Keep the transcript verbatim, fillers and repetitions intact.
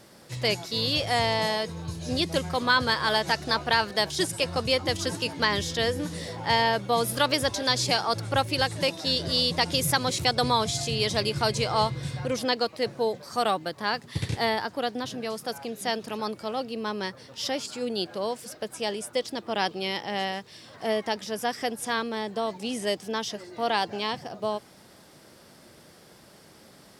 E, nie tylko mamy, ale tak naprawdę wszystkie kobiety, wszystkich mężczyzn, e, bo zdrowie zaczyna się od profilaktyki i takiej samoświadomości, jeżeli chodzi o różnego typu choroby, tak? E, akurat w naszym Białostockim Centrum Onkologii mamy sześć unitów, specjalistyczne poradnie, e, e, także zachęcamy do wizyt w naszych poradniach, bo